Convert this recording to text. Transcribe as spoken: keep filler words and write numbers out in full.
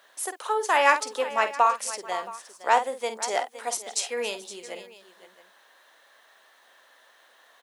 Suppose I ought to give my box to them, rather than to Presbyterian heathen.